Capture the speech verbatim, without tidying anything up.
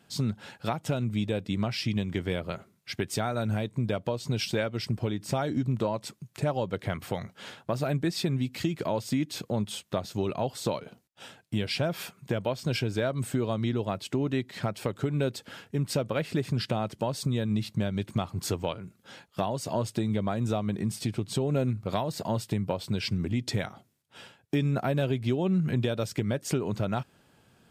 rattern wieder die Maschinengewehre. Spezialeinheiten der bosnisch-serbischen Polizei üben dort Terrorbekämpfung, was ein bisschen wie Krieg aussieht und das wohl auch soll. Ihr Chef, der bosnische Serbenführer Milorad Dodik, hat verkündet, im zerbrechlichen Staat Bosnien nicht mehr mitmachen zu wollen. Raus aus den gemeinsamen Institutionen, raus aus dem bosnischen Militär. In einer Region, in der das Gemetzel unter Nacht